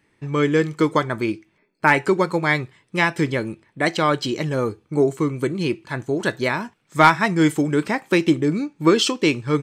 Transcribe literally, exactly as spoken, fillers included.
mời lên cơ quan làm việc. Tại cơ quan công an, Nga thừa nhận đã cho chị L, ngụ phường Vĩnh Hiệp, thành phố Rạch Giá và hai người phụ nữ khác vay tiền đứng với số tiền hơn